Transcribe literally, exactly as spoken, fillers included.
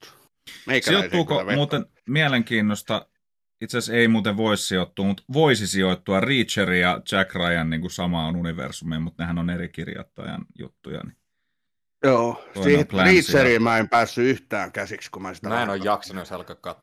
Sijoittuuko muuten mielenkiinnosta, itse asiassa ei muuten voisi sijoittua, mutta voisi sijoittua Reacher ja Jack Ryan niin kuin samaan universumiin, mutta nehän on eri kirjoittajan juttuja. Niin joo, siihen Reacheriin mä en päässyt yhtään käsiksi, kun mä sitä... Mä en ole jaksanut, jos alkaa katsoa